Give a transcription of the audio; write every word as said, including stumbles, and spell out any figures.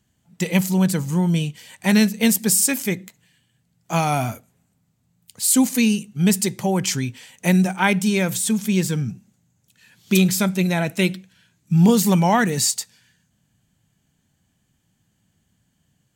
the influence of Rumi, and in, in specific, uh, Sufi mystic poetry, and the idea of Sufism being something that I think Muslim artists